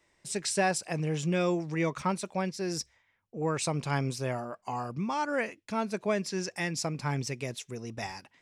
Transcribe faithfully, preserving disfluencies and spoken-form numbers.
success and there's no real consequences, or sometimes there are moderate consequences and sometimes it gets really bad.